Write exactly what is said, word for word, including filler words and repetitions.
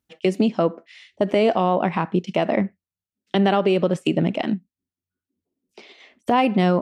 gives me hope that they all are happy together and that I'll be able to see them again. Side note,